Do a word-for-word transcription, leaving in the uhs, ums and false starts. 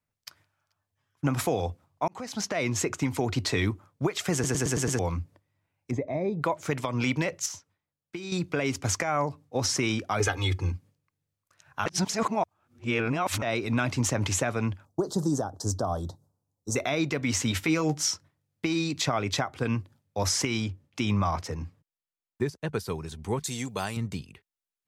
Number four. On Christmas Day in sixteen forty-two, which physicist is born? Is it A. Gottfried von Leibniz, B. Blaise Pascal, or C. Isaac Newton? Day in nineteen seventy-seven, which of these actors died? Is it A. W C Fields, B. Charlie Chaplin, or C. Dean Martin? This episode is brought to you by Indeed.